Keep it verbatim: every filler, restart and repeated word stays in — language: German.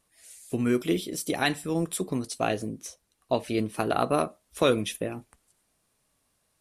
Womöglich ist die Einführung zukunftsweisend, auf jeden Fall aber folgenschwer.